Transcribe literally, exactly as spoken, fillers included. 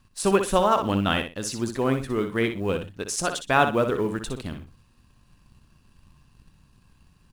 So it fell out one night as he was going through a great wood that such bad weather overtook him.